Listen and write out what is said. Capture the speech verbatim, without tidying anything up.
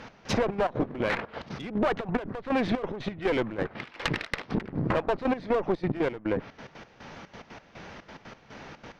Всем нахуй, блядь. Ебать, там, блядь, пацаны сверху сидели, блядь. Там пацаны сверху сидели, блядь.